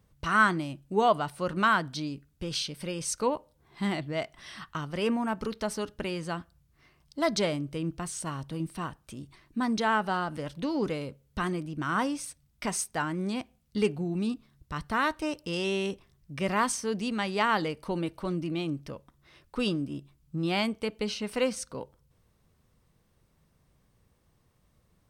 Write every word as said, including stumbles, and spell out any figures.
pane, uova, formaggi, pesce fresco, eh beh, avremo una brutta sorpresa. La gente in passato, infatti, mangiava verdure, pane di mais, castagne, legumi, patate e grasso di maiale come condimento. Quindi niente pesce fresco.